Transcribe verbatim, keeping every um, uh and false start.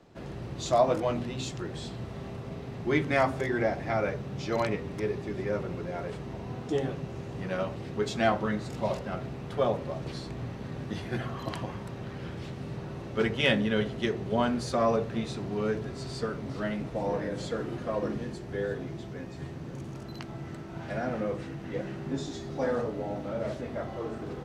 Solid one-piece spruce. We've now figured out how to join it and get it through the oven without it. Yeah. You know, which now brings the cost down to twelve bucks. You know. But again, you know, you get one solid piece of wood that's a certain grain quality, a certain color, and it's very expensive. And I don't know if, yeah, this is Clara walnut. I think I posted it.